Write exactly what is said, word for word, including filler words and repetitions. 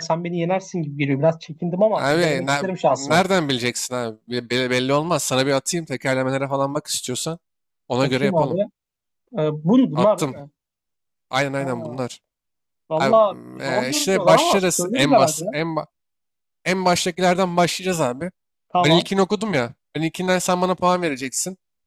sen beni yenersin gibi geliyor. Biraz çekindim ama Abi denemek ne- isterim şansımı. nereden bileceksin abi? Be- be- belli olmaz. Sana bir atayım tekerlemelere falan bak istiyorsan. Ona göre Bakayım abi. yapalım. Ee, bun, bunlar değil Attım. mi? Aynen aynen Ha, bunlar. Abi, valla zor e, işte görünüyorlar ama başlarız. çözeriz En herhalde bas ya. en ba- en baştakilerden başlayacağız abi. Ben Tamam. ilkini okudum ya. Ben ilkinden sen bana puan vereceksin.